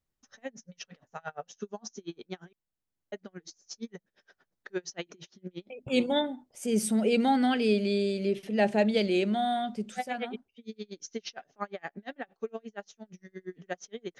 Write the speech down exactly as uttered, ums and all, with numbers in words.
Friends, mais je regarde ça souvent, c'est il y a un regret dans le style que ça a été filmé. C'est Et aimant, c'est son aimant, non? Les, les, les- la famille, elle est aimante et tout ouais, ça, non? et puis c'est cha- enfin, il y a même la colorisation du, de la série, elle est